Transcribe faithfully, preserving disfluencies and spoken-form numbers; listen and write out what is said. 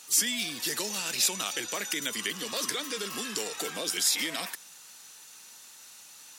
Sí, llegó a Arizona el parque navideño más grande del mundo, con más de cien actos.